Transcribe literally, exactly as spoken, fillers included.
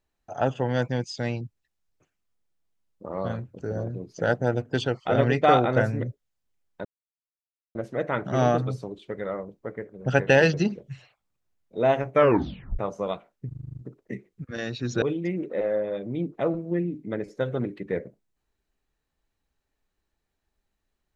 ألف وأربعمية واتنين وتسعين. اه كانت آه، ألف وتسعمية واتنين وتسعين. ساعتها اللي اكتشف انا كنت أمريكا ع- انا سمعت وكان. انا سمعت عن كولومبوس، آه بس ما كنتش فاكر اه مش فاكر ما كان خدتهاش كولومبوس دي. يعني. لا خدتها بصراحه. ماشي سهل. قول لي آه مين اول من استخدم الكتابه؟